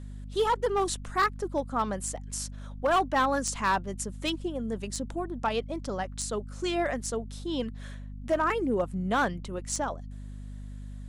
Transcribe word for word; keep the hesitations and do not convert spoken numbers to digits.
He had the most practical common sense, well-balanced habits of thinking and living supported by an intellect so clear and so keen that I knew of none to excel it.